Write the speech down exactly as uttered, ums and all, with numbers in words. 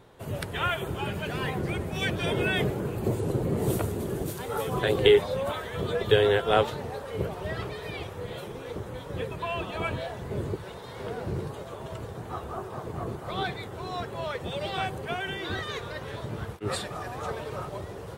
Thank you for doing that, love.